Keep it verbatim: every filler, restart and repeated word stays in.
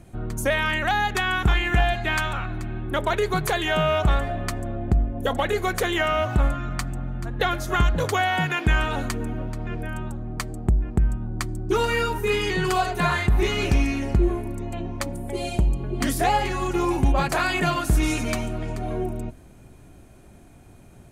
Say I ain't ready down, I ain't ready down. Nobody go tell you, uh, your body go tell you, uh, dance round the way now. Do you feel what I feel? You say you do, but I don't see.